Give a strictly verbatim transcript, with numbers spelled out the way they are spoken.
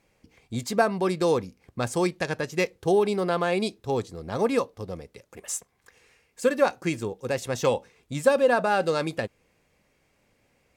一番堀通り、まあ、そういった形で通りの名前に当時の名残を留めております。それではクイズをお出ししましょう。イザベラ・バードが見た